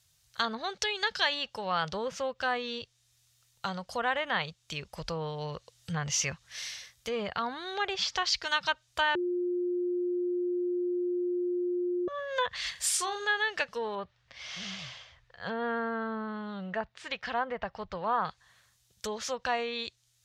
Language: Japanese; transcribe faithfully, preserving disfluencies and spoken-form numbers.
あの本当に仲いい子は同窓会あの来られないっていうことなんですよ。で、あんまり親しくなかったそんなそんななんかこううーんがっつり絡んでたことは同窓会